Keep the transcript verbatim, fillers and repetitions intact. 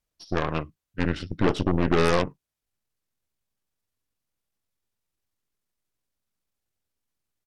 Cristiana, dimmi se ti piace come idea.